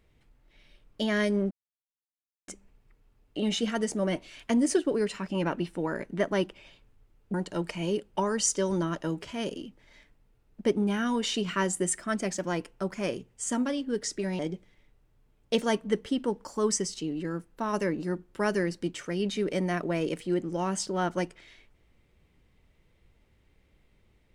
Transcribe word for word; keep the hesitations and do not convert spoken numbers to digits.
And, you know, she had this moment, and this was what we were talking about before, that like weren't okay are still not okay. But now she has this context of like, okay, somebody who experienced, if like the people closest to you, your father, your brothers betrayed you in that way, if you had lost love, like